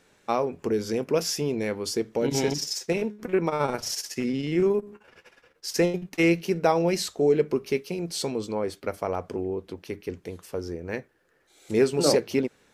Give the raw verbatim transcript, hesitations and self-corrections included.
Ah, por exemplo, assim, né? Você pode ser Uhum. sempre macio sem ter que dar uma escolha, porque quem somos nós para falar para o outro o que que ele tem que fazer, né? Mesmo se Não. aquilo